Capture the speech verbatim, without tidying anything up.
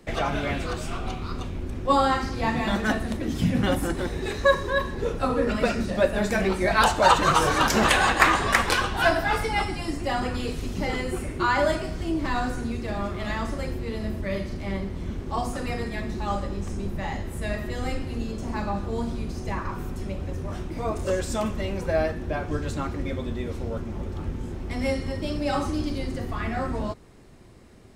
John, you answers. Well, actually, yeah, my answer that's a pretty good one. Open relationships. But, but there's got to be, you ask questions. So the first thing I have to do is delegate, because I like a clean house and you don't, and I also like food in the fridge, and also we have a young child that needs to be fed. So I feel like we need to have a whole huge staff to make this work. Well, there's some things that, that we're just not going to be able to do if we're working all the time. And then the thing we also need to do is define our role.